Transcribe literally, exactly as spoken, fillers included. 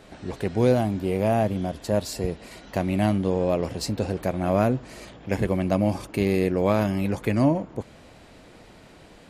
Los que puedan llegar y marcharse caminando a los recintos del carnaval, les recomendamos que lo hagan, y los que no, pues